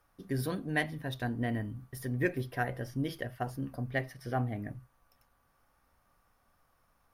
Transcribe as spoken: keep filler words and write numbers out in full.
Gesunden Menschenverstand nennen, ist in Wirklichkeit das Nichterfassen komplexer Zusammenhänge.